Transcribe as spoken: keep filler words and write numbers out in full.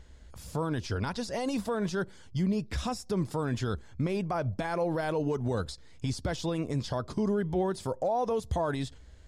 furniture. Not just any furniture, unique custom furniture made by Battle Rattle Woodworks. He's specializing in charcuterie boards for all those parties